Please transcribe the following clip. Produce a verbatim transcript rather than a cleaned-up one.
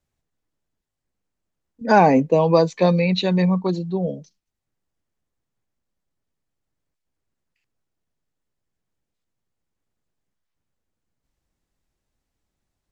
Ah, então basicamente é a mesma coisa do um.